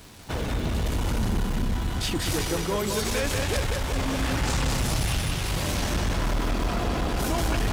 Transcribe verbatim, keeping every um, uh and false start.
You think I'm going to miss?